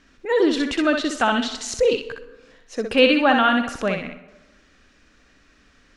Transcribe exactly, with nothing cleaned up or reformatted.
The others were too much astonished to speak. So Katie went on explaining.